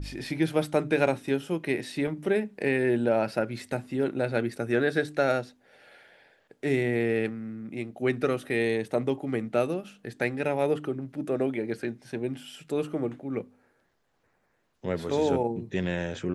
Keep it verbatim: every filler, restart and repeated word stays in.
Sí, sí que es bastante gracioso que siempre eh, las avistacio- las avistaciones estas eh, y encuentros que están documentados están grabados con un puto Nokia, que se, se ven todos como el culo. Hombre, pues eso Eso, tiene su